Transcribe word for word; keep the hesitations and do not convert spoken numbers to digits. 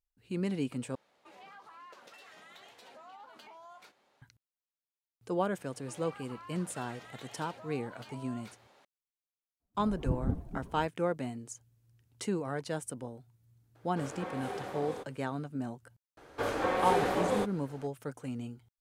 humidity control. The water filter is located inside at the top rear of the unit. On the door are five door bins. Two are adjustable. One is deep enough to hold a gallon of milk. All are easily removable for cleaning.